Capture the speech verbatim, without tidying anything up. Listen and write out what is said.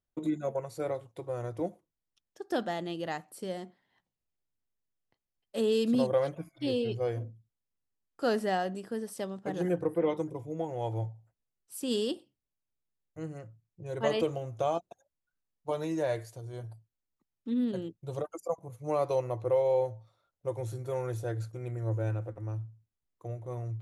Martina, buonasera, tutto bene tu? Tutto bene, grazie. E Sono mi veramente felice, dici sai. cosa, di cosa stiamo Oggi mi è parlando? proprio arrivato un profumo nuovo. Sì? Mhm. Mi è arrivato il Quale? Montale Vaniglia Ecstasy. Mm, E dovrebbe essere un profumo da donna, però lo consentono unisex, quindi mi va bene per me. Comunque è un